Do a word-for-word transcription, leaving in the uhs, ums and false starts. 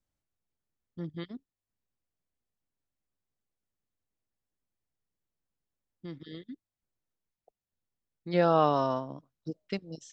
Hı hı. Hı hı. Ya ciddi misin?